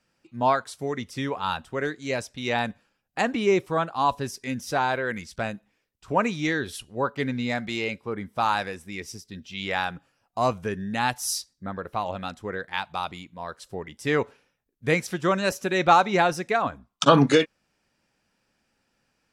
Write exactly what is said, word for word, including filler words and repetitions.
Marks forty-two on Twitter, E S P N, N B A front office insider, and he spent twenty years working in the N B A, including five as the assistant G M of the Nets. Remember to follow him on Twitter at Bobby Marks forty-two. Thanks for joining us today, Bobby. How's it going? I'm good.